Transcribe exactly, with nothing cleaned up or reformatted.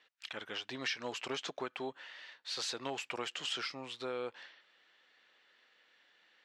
как да кажа, да имаш едно устройство, което с едно устройство всъщност да